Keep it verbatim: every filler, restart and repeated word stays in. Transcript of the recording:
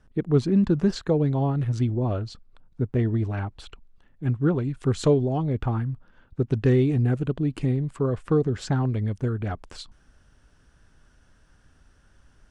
It was into this going on as he was that they relapsed, and really for so long a time that the day inevitably came for a further sounding of their depths.